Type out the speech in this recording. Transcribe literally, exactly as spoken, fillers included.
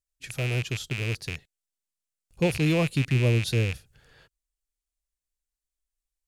financial stability. Hopefully you are keeping well and safe.